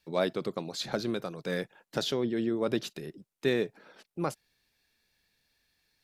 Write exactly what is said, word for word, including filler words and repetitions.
バイトとかもし始めたので、多少余裕はできていて、まあ